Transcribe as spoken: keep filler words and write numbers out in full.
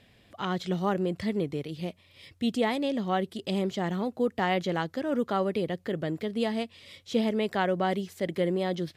आज लाहौर में धरने दे रही है। पीटीआई ने लाहौर की अहम शाहराहों को टायर जलाकर और रुकावटें रखकर बंद कर दिया है। शहर में कारोबारी सरगर्मियां जो